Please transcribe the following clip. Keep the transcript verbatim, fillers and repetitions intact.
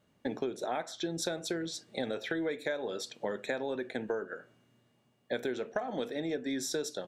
includes oxygen sensors and a three-way catalyst or catalytic converter. If there's a problem with any of these systems,